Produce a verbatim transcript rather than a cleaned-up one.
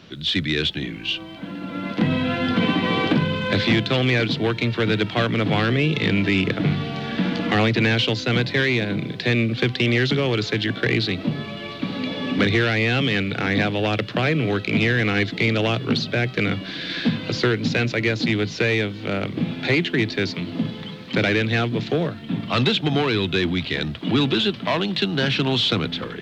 C B S News. If you told me I was working for the Department of Army in the um, Arlington National Cemetery uh, ten, fifteen years ago, I would have said you're crazy. But here I am, and I have a lot of pride in working here, and I've gained a lot of respect and a, a certain sense, I guess you would say, of uh, patriotism that I didn't have before. On this Memorial Day weekend, we'll visit Arlington National Cemetery.